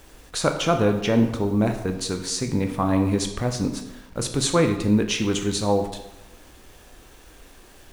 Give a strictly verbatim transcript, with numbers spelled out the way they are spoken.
Such other gentle methods of signifying his presence as persuaded him that she was resolved.